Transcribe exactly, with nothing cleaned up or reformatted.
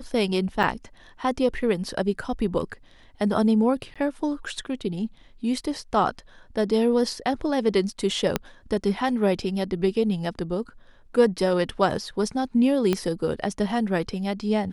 thing, in fact, had the appearance of a copybook, and on a more careful scrutiny, Eustace thought that there was ample evidence to show that the handwriting at the beginning of the book, good though it was, was not nearly so good as the handwriting at the end.